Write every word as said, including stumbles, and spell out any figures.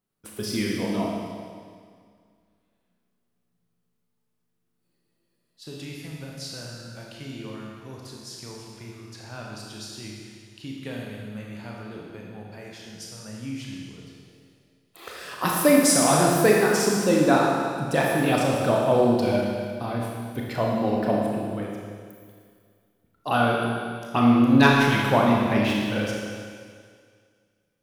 pursued or not. So do you think that's um, a key or important skill for people to have, is just to keep going and maybe have a little bit more patience than they usually would? I think so. I think that's something that definitely as I've got older, I've become more confident with. I, I'm naturally quite an impatient person.